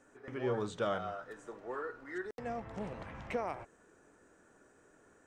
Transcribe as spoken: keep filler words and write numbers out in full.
The video was done. Uh, is the word weirdest? No. Oh my god.